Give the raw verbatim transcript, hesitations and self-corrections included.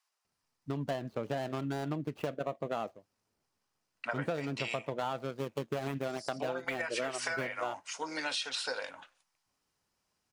Non penso, cioè non, non che ci abbia fatto caso. Vabbè, non so che non ci ha fatto caso, se effettivamente non è cambiato niente. Però non mi sembra... Fulminaci il sereno.